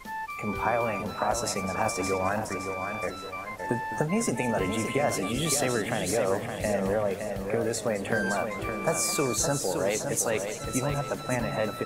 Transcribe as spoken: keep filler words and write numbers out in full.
compiling and processing that has to go on for you. The, the amazing thing about a G P S is you just say where you're trying to go, and they're like, go this way and turn left. That's so simple, right? It's like you don't have to plan ahead